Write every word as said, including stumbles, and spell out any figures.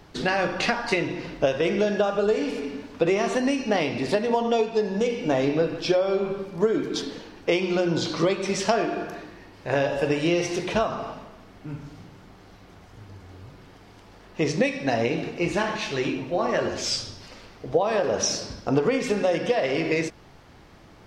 Now captain of England, I believe, but he has a nickname. Does anyone know the nickname of Joe Root, England's greatest hope uh, for the years to come? His nickname is actually Wireless. Wireless. And the reason they gave is